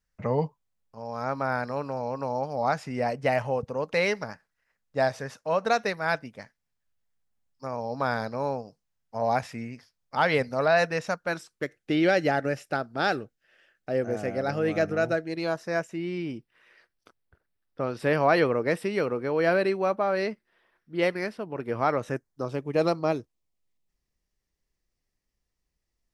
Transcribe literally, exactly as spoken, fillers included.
Claro. No, ah, mano, no, no, joda, sí, ya, ya es otro tema. Ya esa es otra temática. No, mano, o así. Ah, viéndola desde esa perspectiva ya no es tan malo. Ah, yo pensé que la Claro, judicatura mano. también iba a ser así. Entonces, joa, yo creo que sí, yo creo que voy a averiguar para ver bien eso, porque, joa, no se, no se escucha tan mal.